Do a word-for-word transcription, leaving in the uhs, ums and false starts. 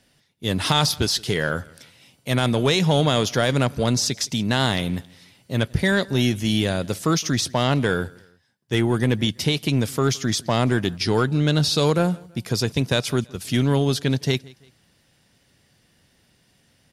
in hospice care. And on the way home, I was driving up one sixty-nine, and apparently the uh, the first responder, they were going to be taking the first responder to Jordan, Minnesota, because I think that's where the funeral was going to take